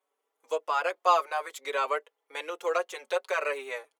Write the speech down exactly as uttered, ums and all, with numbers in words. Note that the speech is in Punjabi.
ਵਪਾਰਕ ਭਾਵਨਾ ਵਿੱਚ ਗਿਰਾਵਟ ਮੈਨੂੰ ਥੋੜ੍ਹਾ ਚਿੰਤਤ ਕਰ ਰਹੀ ਹੈ।